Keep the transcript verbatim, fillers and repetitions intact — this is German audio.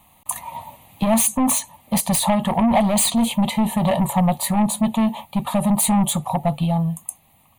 Erstens ist es heute unerlässlich, mithilfe der Informationsmittel die Prävention zu propagieren.